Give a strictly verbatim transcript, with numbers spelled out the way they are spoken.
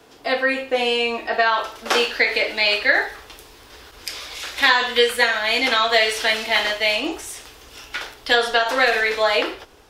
everything about the Cricut Maker, how to design and all those fun kind of things. Tells about the rotary blade.